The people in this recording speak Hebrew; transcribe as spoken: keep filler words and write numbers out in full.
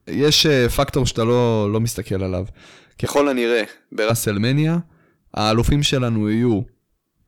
יש פקטור שאתה לא, לא מסתכל עליו. ככל הנראה, ברסלמניה, האלופים שלנו יהיו